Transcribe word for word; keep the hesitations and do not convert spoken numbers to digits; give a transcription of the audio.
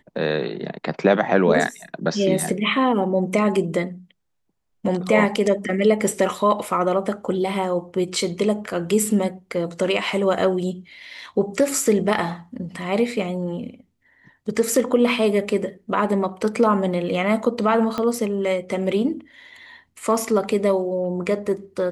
آه، يعني كانت لعبة حلوة يعني، بص، بس هي يعني. السباحة ممتعة جدا، اه. ممتعة كده، بتعمل لك استرخاء في عضلاتك كلها، وبتشد لك جسمك بطريقة حلوة قوي، وبتفصل بقى، انت عارف يعني، بتفصل كل حاجة كده بعد ما بتطلع من ال... يعني انا كنت بعد ما اخلص التمرين فاصلة كده ومجدد